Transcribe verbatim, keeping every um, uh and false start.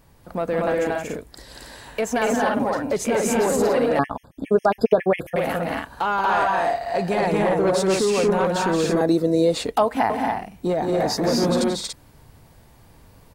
Mother, Mother not true. It's not, it's not important. It's not it's important now. You would like to get away from that. Uh, again, again, whether it's true or not true is not even the issue. Okay. okay. Yeah. Yes. Yeah.